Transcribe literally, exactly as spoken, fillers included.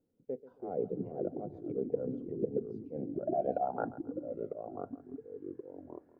Thick hide and had osteoderms within its skin for added armor. For added armor. For added armor.